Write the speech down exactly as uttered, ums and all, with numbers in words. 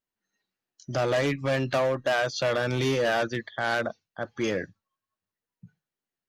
The light went out as suddenly as it had appeared.